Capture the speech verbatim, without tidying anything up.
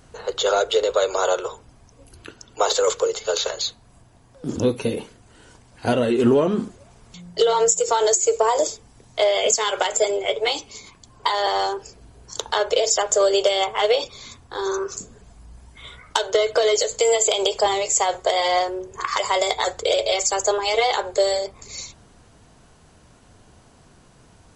ጀራብ ጀኔቫ ይማራለሁ ማስተር ኦፍ ፖለቲካል ሳይንስ ኦኬ አራይ ኢልዋም ኢልዋም ስቲፋኖስ ይባላል عشرين أربعين عدمي اب ارسات وليد عبي اب كوليج اوف بزنس اند ايكونومكس اب حال حال اب ارسات مايره اب